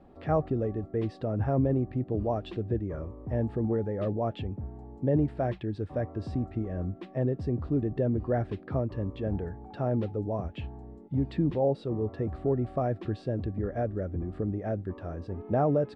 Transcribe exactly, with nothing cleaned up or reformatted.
calculated based on how many people watch the video and from where they are watching. Many factors affect the C P M, and it's included demographic, content, gender, time of the watch. YouTube also will take forty-five percent of your ad revenue from the advertising. Now let's